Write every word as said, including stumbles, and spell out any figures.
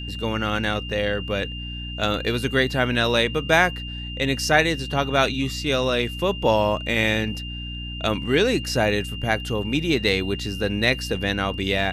is going on out there. But uh, it was a great time in L A. But back and excited to talk about U C L A football, and I'm really excited for Pac twelve Media Day, which is the next event I'll be at.